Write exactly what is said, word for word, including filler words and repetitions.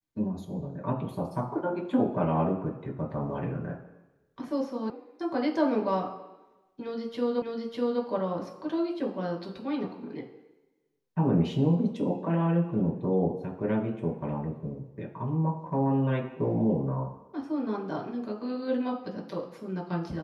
まあそうだね。あとさ、桜木町から歩くっていうパターンもあるよね。あ、そうそう。なんか出たのが、日の出町だ、日の出町だから、桜木町からだと遠いのかもね。多分ね、日の出町から歩くのと桜木町から歩くのってあんま変わんないと思うな。あ、そうなんだ。なんか Google マップだとそんな感じだ。